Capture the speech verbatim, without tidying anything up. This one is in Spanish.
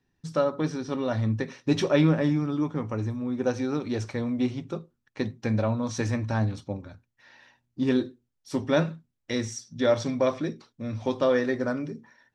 gusta, pues eso la gente. De hecho, hay, un- hay un- algo que me parece muy gracioso y es que hay un viejito que tendrá unos sesenta años, ponga. Y él, su plan es llevarse un bafle, un J B L grande